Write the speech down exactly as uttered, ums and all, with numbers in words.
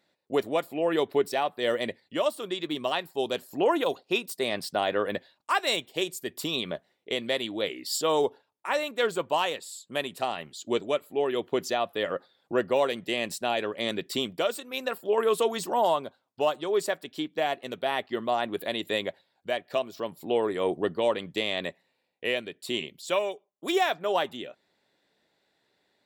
with what Florio puts out there. And you also need to be mindful that Florio hates Dan Snyder, and I think hates the team in many ways. So I think there's a bias many times with what Florio puts out there regarding Dan Snyder and the team. Doesn't mean that Florio's always wrong, but you always have to keep that in the back of your mind with anything that comes from Florio regarding Dan and the team. So we have no idea